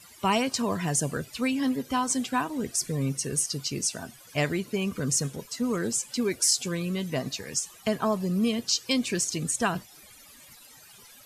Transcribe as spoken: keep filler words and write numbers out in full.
Viator has over three hundred thousand travel experiences to choose from. Everything from simple tours to extreme adventures and all the niche, interesting stuff.